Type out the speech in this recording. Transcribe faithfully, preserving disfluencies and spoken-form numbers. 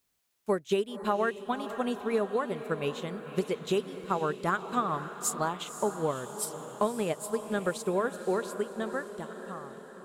For J D Power twenty twenty-three award information, visit j d power dot com slash awards. Only at Sleep Number stores or sleep number dot com.